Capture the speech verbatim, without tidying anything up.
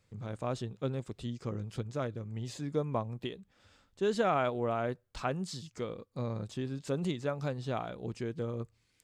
品牌发行 N F T 可能存在的迷思跟盲点。接下来我来谈几个，呃，其实整体这样看下来，我觉得